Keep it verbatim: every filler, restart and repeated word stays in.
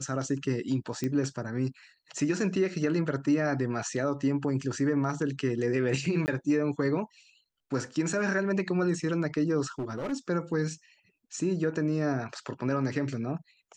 ahora sí que imposibles para mí. Si yo sentía que ya le invertía demasiado tiempo, inclusive más del que le debería invertir a un juego, pues quién sabe realmente cómo le hicieron aquellos jugadores, pero pues sí, yo tenía, pues por poner un ejemplo, ¿no?